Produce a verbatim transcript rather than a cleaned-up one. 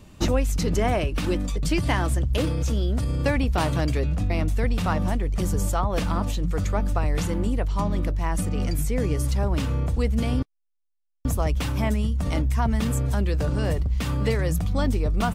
Choice today with the two thousand eighteen thirty-five hundred. Ram thirty-five hundred is a solid option for truck buyers in need of hauling capacity and serious towing. With names like Hemi and Cummins under the hood, there is plenty of muscle